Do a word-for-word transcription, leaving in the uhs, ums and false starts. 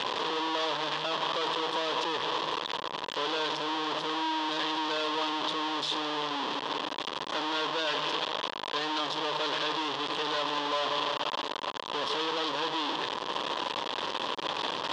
الله حق تقاته ولا تموتن إلا وأنتم مسلمون. أما بعد، فإن أصدق الحديث كلام الله، وخير الهدي